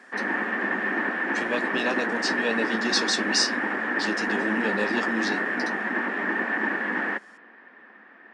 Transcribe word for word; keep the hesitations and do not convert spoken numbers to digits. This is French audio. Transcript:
Puis Macmillan a continué à naviguer sur celui-ci, qui était devenu un navire-musée.